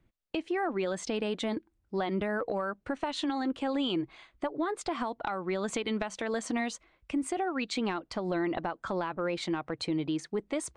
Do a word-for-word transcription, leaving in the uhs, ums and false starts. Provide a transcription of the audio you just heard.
If you're a real estate agent, lender, or professional in Killeen that wants to help our real estate investor listeners, consider reaching out to learn about collaboration opportunities with this